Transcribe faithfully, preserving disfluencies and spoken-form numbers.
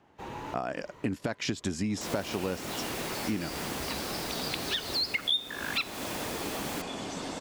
uh, infectious disease specialists, you know.